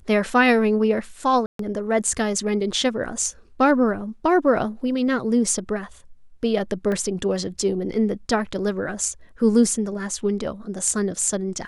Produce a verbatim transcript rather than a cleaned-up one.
They are firing, we are falling, and the red skies rend and shiver us. Barbara, Barbara, we may not loose a breath. Be at the bursting doors of doom, and in the dark deliver us, who loosen the last window on the sun of sudden death.